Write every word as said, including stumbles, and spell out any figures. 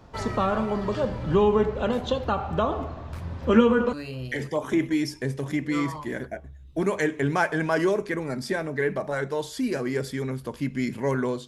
Kasi parang kumbaga, lowered, ano siya, top down? O lowered ba? Estos hippies, estos hippies no. que... Uno, el, el, el mayor, que era un anciano, que era el papá de todos, sí había sido uno de estos hippies rolos.